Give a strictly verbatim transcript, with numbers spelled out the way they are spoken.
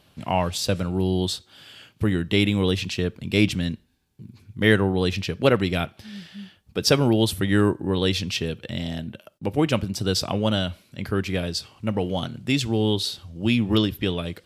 our seven rules for your dating relationship, engagement, marital relationship, whatever you got. Mm-hmm. But seven rules for your relationship. And before we jump into this, I want to encourage you guys. Number one, these rules we really feel like